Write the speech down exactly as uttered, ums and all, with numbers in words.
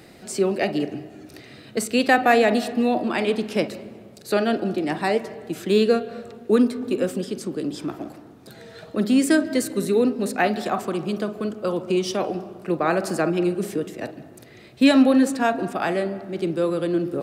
Beziehung ergeben. Es geht dabei ja nicht nur um ein Etikett, sondern um den Erhalt, die Pflege und die öffentliche Zugänglichmachung. Und diese Diskussion muss eigentlich auch vor dem Hintergrund europäischer und globaler Zusammenhänge geführt werden. Hier im Bundestag und vor allem mit den Bürgerinnen und Bürgern.